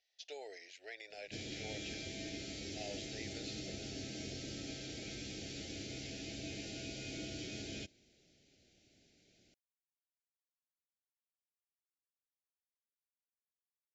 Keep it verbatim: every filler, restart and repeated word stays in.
Stories, rainy night in Georgia. Miles Davis.